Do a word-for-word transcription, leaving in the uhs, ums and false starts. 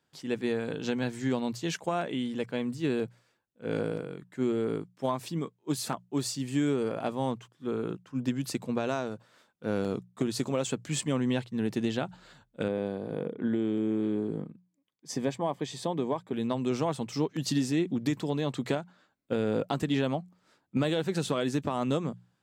qu'il avait euh, jamais vu en entier, je crois, et il a quand même dit euh, euh, que pour un film aussi, enfin, aussi vieux, euh, avant tout le, tout le début de ces combats-là, euh, euh, que ces combats-là soient plus mis en lumière qu'ils ne l'étaient déjà, euh, le... c'est vachement rafraîchissant de voir que les normes de genre, elles sont toujours utilisées, ou détournées en tout cas, euh, intelligemment, malgré le fait que ça soit réalisé par un homme.